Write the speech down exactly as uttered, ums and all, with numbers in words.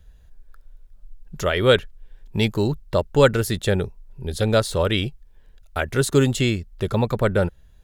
Driver! నీకు తప్పు address ఇచ్చాను, నిజంగా సారీ. అడ్రస్ గురించి తికమక పడ్డాను.